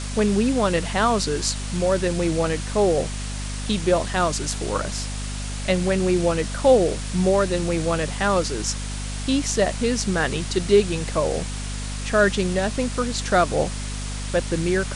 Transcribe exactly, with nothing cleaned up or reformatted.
When we wanted houses more than we wanted coal, he built houses for us. And when we wanted coal more than we wanted houses, he set his money to digging coal, charging nothing for his trouble but the mere